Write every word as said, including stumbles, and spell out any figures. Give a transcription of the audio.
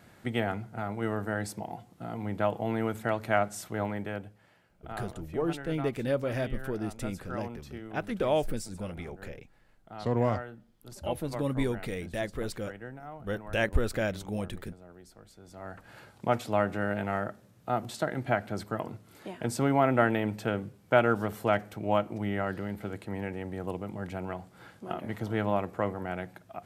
began, um, we were very small. Um, we dealt only with feral cats. We only did uh, because the worst thing that can ever happen for this team collectively, I think the offense is going to be okay. So do I. Offense is going to be okay. Dak Prescott, Dak Prescott is going to. Because our resources are much larger, and our um, just our impact has grown. Yeah. And so we wanted our name to better reflect what we are doing for the community and be a little bit more general, uh, because we have a lot of programmatic